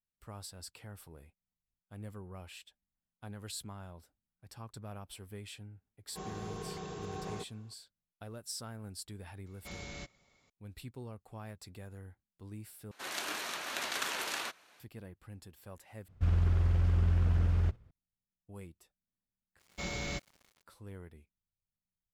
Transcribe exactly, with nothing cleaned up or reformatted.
process carefully. I never rushed. I never smiled. I talked about observation, experience, limitations. I let silence do the heavy lifting. When people are quiet together, belief filled. The certificate I printed felt heavy. Weight. Clarity.